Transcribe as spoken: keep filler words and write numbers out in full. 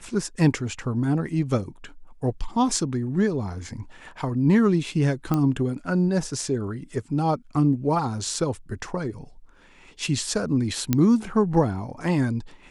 breathless interest her manner evoked, or possibly realizing how nearly she had come to an unnecessary, if not unwise, self-betrayal, she suddenly smoothed her brow and,